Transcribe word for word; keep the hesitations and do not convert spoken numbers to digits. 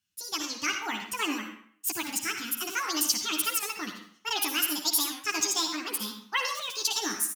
T W dot org to learn more. Support for this podcast and the following message for parents comes from McCormick. Whether it's a last-minute bake sale, Taco Tuesday on a Wednesday, or a meal for your future in-laws,